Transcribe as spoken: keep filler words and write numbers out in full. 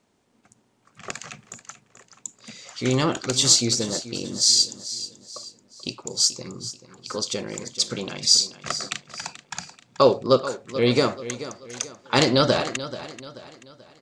Here, you know what? Let's just use the netbeans equals thing. Equals generator. It's pretty nice. Oh, look. There you go. I didn't know that.